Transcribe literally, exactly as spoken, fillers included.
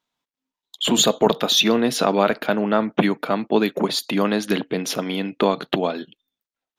Sus aportaciones abarcan un amplio campo de cuestiones del pensamiento actual.